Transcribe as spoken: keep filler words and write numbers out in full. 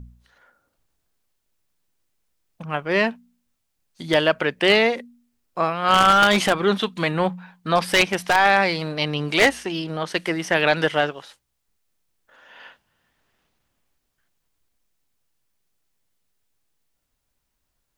A ver, ya le apreté. Ay, se abrió un submenú. No sé, está en, en inglés y no sé qué dice a grandes rasgos.